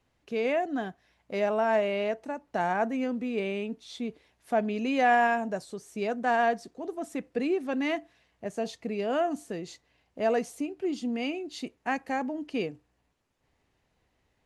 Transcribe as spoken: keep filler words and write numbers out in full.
pequena, ela é tratada em ambiente familiar, da sociedade. Quando você priva, né, essas crianças, elas simplesmente acabam o quê?